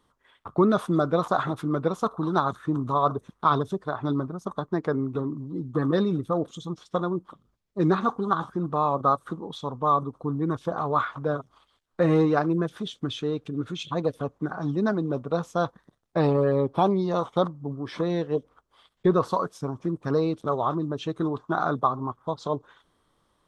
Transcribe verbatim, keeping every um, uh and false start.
كنا في المدرسة، احنا في المدرسة كلنا عارفين بعض. على فكرة احنا المدرسة بتاعتنا كان جم- الجمالي اللي فيها، وخصوصا في الثانوي، ان احنا كلنا عارفين بعض، عارفين اسر بعض، كلنا فئة واحدة. آه يعني ما فيش مشاكل، ما فيش حاجة. فاتنقل لنا من مدرسة آه تانية شاب وشاغب كده، ساقط سنتين ثلاثة لو عامل مشاكل، واتنقل بعد ما اتفصل.